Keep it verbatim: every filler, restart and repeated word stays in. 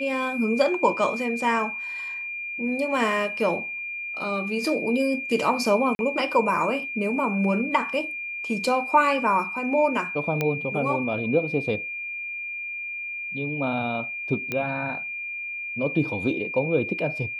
Nghe hướng dẫn của cậu xem sao. Nhưng mà kiểu ờ, ví dụ như vịt ong sống mà lúc nãy cậu bảo ấy, nếu mà muốn đặc ấy thì cho khoai vào à? Khoai môn à? Cho khoai môn cho Đúng khoai môn không? vào thì nước nó sẽ sệt. Nhưng mà thực ra nó tùy khẩu vị đấy, có người thích ăn sệt,